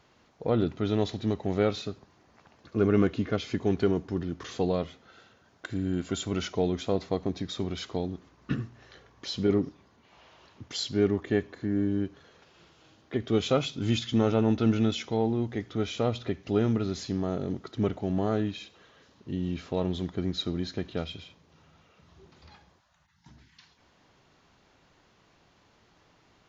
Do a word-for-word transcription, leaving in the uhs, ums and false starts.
Olha, depois da nossa última conversa, lembrei-me aqui que acho que ficou um tema por, por falar, que foi sobre a escola. Eu gostava de falar contigo sobre a escola, perceber, o- perceber o que é que, o que é que tu achaste, visto que nós já não estamos na escola, o que é que tu achaste, o que é que te lembras, assim, ma- que te marcou mais, e falarmos um bocadinho sobre isso, o que é que achas?